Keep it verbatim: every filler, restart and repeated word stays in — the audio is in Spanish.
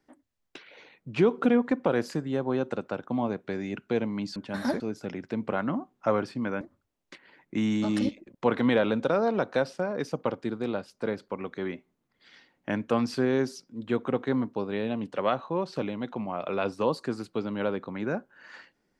Yo creo que para ese día voy a tratar como de pedir permiso, chance Ajá. de salir temprano, a ver si me dan. Okey. Y porque mira, la entrada a la casa es a partir de las tres, por lo que vi. Entonces, yo creo que me podría ir a mi trabajo, salirme como a las dos, que es después de mi hora de comida,